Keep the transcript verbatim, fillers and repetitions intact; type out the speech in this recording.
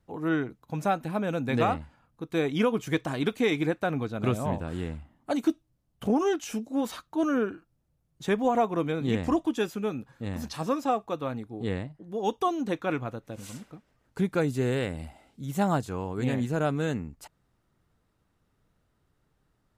검사한테 하면은 내가 네. 그때 일억을 주겠다 이렇게 얘기를 했다는 거잖아요. 그렇습니다. 예. 아니 그 돈을 주고 사건을 제보하라 그러면 예. 이 브로커 죄수는 예. 무슨 자선 사업가도 아니고 예. 뭐 어떤 대가를 받았다는 겁니까? 그러니까 이제 이상하죠. 왜냐하면 예. 이 사람은